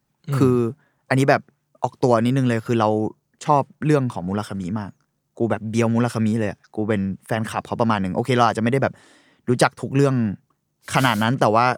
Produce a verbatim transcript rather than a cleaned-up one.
คืออันนี้แบบออกตัวนิดนึงเลยคือเราชอบเรื่องของมูราคามิมากกูแบบเบียวมูราคามิเลยกูเป็นแฟนคลับเขาประมาณนึงโอเคเราอาจจะไม่ได้แบบรู้จักทุกเรื่องขนาดนั้นแต่ว่า